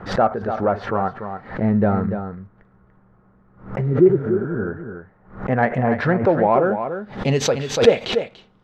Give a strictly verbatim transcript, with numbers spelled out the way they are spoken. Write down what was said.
stopped at this restaurant, and um, and you get a burger, and I and I drink the water, and it's like thick.